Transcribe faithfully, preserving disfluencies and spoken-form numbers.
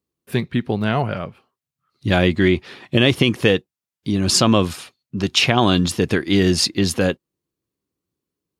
think people now have. Yeah, I agree. And I think that, you know, some of the challenge that there is, is that